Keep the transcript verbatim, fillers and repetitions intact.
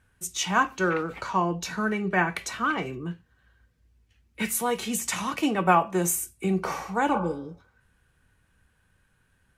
chapter called Turning Back Time, it's like he's talking about this incredible